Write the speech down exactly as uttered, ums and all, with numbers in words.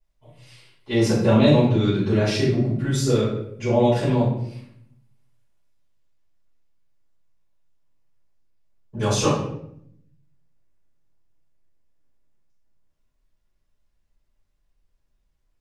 Et ça te permet donc de, de te lâcher beaucoup plus euh, durant l'entraînement. Bien sûr.